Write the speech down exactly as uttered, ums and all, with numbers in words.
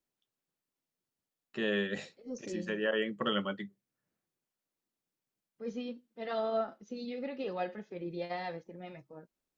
que, Eso que sí sí, sería bien problemático. pues sí, pero sí, yo creo que igual preferiría vestirme mejor.